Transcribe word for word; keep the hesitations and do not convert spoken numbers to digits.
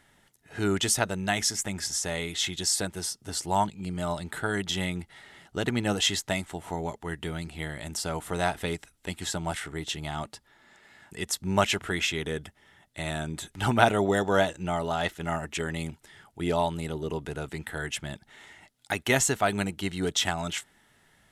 who just had the nicest things to say. She just sent this this long email encouraging, letting me know that she's thankful for what we're doing here. And so for that, Faith, thank you so much for reaching out. It's much appreciated. And no matter where we're at in our life, in our journey, we all need a little bit of encouragement. I guess if I'm going to give you a challenge,